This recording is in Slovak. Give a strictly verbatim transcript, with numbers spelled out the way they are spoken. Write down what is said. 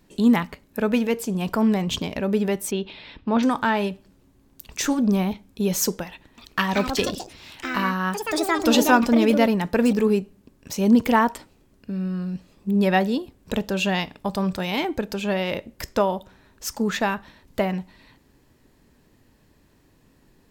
inak, robiť veci nekonvenčne, robiť veci možno aj čudne je super. A robte ich. A to, že sa vám to nevydarí na prvý, druhý, siedmy krát, mm, nevadí, pretože o tom to je, pretože kto skúša, ten